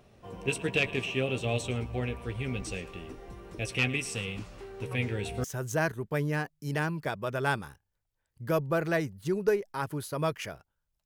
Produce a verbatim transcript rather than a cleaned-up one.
This protective shield is also important for human safety. As can be seen, the finger is first. हजार रुपैयाँ इनामका बदलामा गब्बरलाई जिउँदै आफू समक्ष